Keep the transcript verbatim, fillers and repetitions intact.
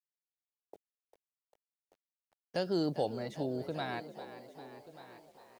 ก็คือผมเนี่ยชูขึ้นมา